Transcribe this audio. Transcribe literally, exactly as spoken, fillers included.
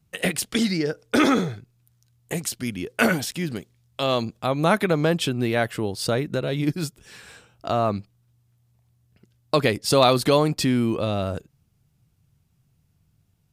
Expedia, Expedia, excuse me. Um, I'm not going to mention the actual site that I used. Um, okay, so I was going to uh,